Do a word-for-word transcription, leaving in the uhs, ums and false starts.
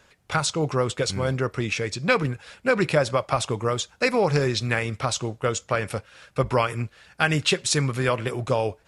Pascal Gross gets mm. more underappreciated. Nobody nobody cares about Pascal Gross. They've all heard his name, Pascal Gross playing for, for Brighton, and he chips in with the odd little goal.